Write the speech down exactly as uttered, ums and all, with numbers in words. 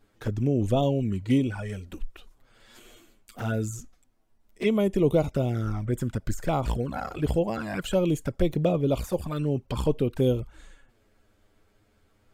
קדמו ובאו מגיל הילדות. אז אם הייתי לוקח את ה, בעצם את הפסקה האחרונה, לכאורה היה אפשר להסתפק בה ולחסוך לנו פחות או יותר